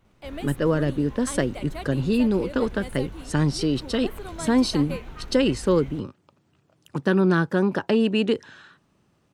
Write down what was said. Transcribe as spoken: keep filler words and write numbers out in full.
またわらび歌っさいゆっかりひの歌歌ったい三振しちゃい三振しちゃいそうびん歌のなあかんかあいびる